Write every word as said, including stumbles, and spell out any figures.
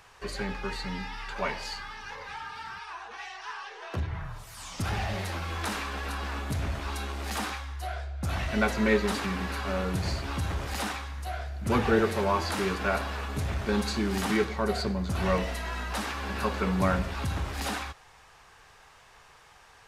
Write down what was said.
the same person twice. And that's amazing to me, because what greater philosophy is that than to be a part of someone's growth and help them learn.